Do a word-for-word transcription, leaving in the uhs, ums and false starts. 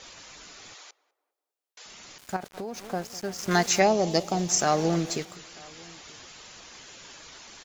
картошка с начала до конца лунтик